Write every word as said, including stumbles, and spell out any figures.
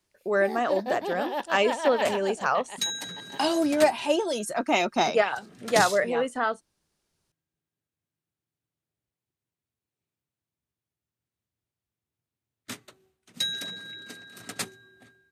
We're in my old bedroom. I used to live at Haley's house. Oh, you're at Haley's. Okay, okay. Yeah. Yeah, we're at yeah. Haley's house.